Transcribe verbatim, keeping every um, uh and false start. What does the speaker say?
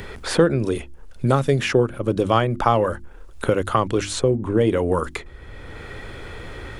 Certainly, nothing short of a divine power could accomplish so great a work.